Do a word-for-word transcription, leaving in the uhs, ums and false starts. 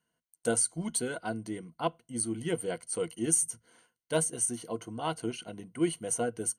Das Gute an dem Abisolierwerkzeug ist, dass es sich automatisch an den Durchmesser des